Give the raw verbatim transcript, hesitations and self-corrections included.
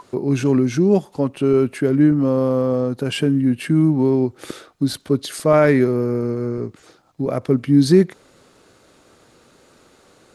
au jour le jour. Quand euh, tu allumes euh, ta chaîne YouTube ou, ou Spotify euh, ou Apple Music,